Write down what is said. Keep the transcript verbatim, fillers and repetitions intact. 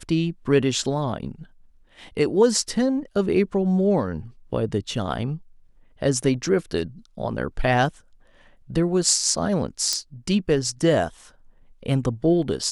fifty British line. It was ten of April morn by the chime. As they drifted on their path, there was silence deep as death, and the boldest